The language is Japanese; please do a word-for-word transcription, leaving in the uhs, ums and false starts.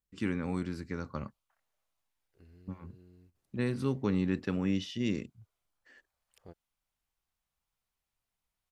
できるね、オイル漬けだから。うーうん。ん。冷蔵庫に入れてもいいし、はい。